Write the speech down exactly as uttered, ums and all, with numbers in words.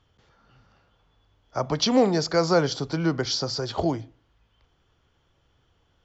а почему мне сказали что ты любишь сосать хуй